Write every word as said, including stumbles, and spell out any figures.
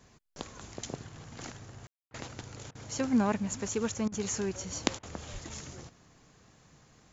Все в норме, спасибо, что интересуетесь.